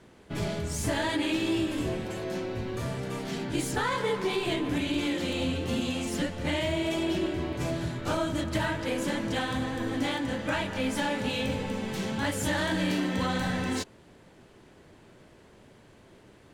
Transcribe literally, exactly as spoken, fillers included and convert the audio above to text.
Sunny, you smiled at me and really eased the pain. Oh, the dark days are done and the bright days are here, my sunny one.